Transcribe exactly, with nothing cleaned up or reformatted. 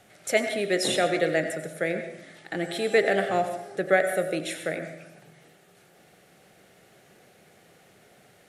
Ten cubits shall be the length of the frame, and a cubit and a half the breadth of each frame.